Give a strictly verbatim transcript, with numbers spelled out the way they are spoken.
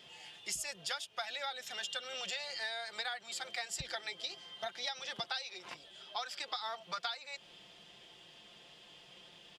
इससे जस्ट पहले वाले सेमेस्टर में मुझे ए, मेरा एडमिशन कैंसिल करने की प्रक्रिया मुझे बताई गई थी और इसके बताई गई